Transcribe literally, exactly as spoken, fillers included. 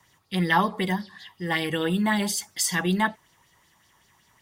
En la ópera, la heroína es Sabina